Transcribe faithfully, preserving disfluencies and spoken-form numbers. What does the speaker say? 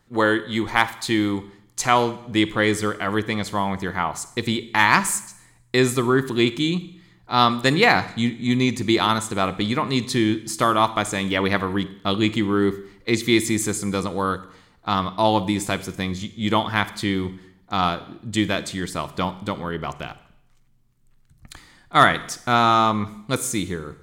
where you have to tell the appraiser everything that's wrong with your house. If he asked, is the roof leaky? Um, then yeah, you, you need to be honest about it, but you don't need to start off by saying, yeah, we have a, re- a leaky roof, H V A C system doesn't work, um, all of these types of things. You, you don't have to uh, do that to yourself. Don't, don't worry about that. All right, um, let's see here.